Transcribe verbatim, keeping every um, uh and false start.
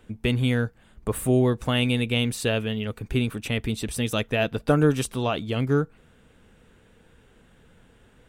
been here before, playing in a Game seven, you know, competing for championships, things like that. The Thunder are just a lot younger.